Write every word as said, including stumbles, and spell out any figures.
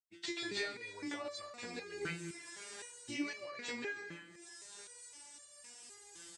to condemn me when God's not condemning me. You may want to condemn me.